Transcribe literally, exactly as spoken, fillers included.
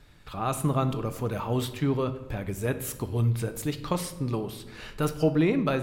Straßenrand oder vor der Haustüre per Gesetz grundsätzlich kostenlos. Das Problem bei